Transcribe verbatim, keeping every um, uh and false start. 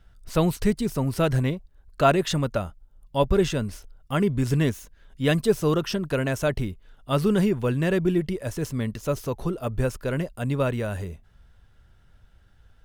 संस्थेची संसाधने, कार्यक्षमता, ऑपरेशन्स आणि बिझनेस यांचे संरक्षण करण्यासाठी अजूनही व्हल्नरॅबिलिटी असेसमेंट चा सखोल अभ्यास करणे अनिवार्य आहे.